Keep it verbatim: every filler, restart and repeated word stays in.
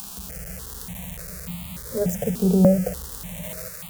детский период.